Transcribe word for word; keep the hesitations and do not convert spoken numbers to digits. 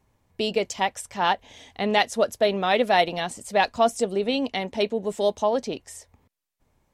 bigger tax cut, and that's what's been motivating us. It's about cost of living and people before politics.